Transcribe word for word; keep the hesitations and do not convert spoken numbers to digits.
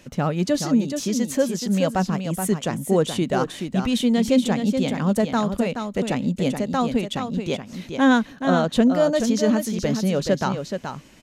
条，也就是你其实车子是没有办法一次转过去的，你必须呢先转一点，然后再倒退，再转一点，再倒退转一点。那呃纯哥呢，其实他自己本身有设导。